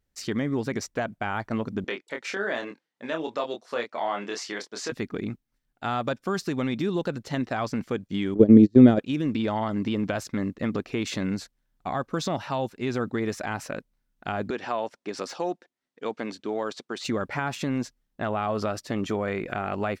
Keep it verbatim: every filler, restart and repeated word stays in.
Here, maybe we'll take a step back and look at the big picture, and, and then we'll double click on this year specifically. Uh, but firstly, when we do look at the ten thousand foot view, when we zoom out even beyond the investment implications, our personal health is our greatest asset. Uh, good health gives us hope. It opens doors to pursue our passions and allows us to enjoy uh, life